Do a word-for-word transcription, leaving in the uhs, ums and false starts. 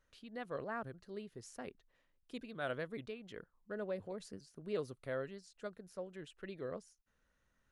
He never allowed him to leave his sight, keeping him out of every danger. Runaway horses, the wheels of carriages, drunken soldiers, pretty girls.